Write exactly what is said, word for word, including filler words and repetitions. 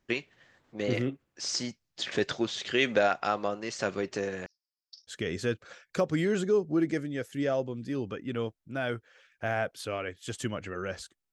mais mm-hmm. si tu le fais trop sucré, ben, à un moment donné, ça va être... Euh... Okay, he said, a couple of years ago, would have given you a three album deal, but, you know, now, uh, sorry, it's just too much of a risk.